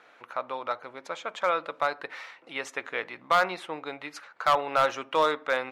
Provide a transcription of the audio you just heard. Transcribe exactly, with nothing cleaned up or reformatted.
cadou, dacă vreți așa. Cealaltă parte este credit. Banii sunt gândiți ca un ajutor pentru